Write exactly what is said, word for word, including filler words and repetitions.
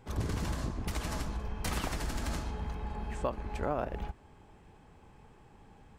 You fucking tried.